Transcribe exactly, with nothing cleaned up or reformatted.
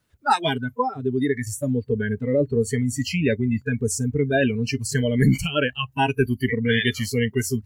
Ma guarda, qua devo dire che si sta molto bene. Tra l'altro siamo in Sicilia, quindi il tempo è sempre bello, non ci possiamo lamentare, a parte tutti i problemi che ci sono in questo